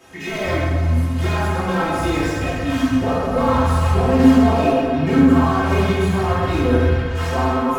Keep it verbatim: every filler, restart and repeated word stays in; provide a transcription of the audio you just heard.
New car and used car dealer, Ronald